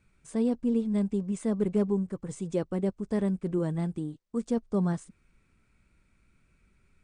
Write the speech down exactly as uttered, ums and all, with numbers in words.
Saya pilih nanti bisa bergabung ke Persija pada putaran kedua nanti, ucap Thomas.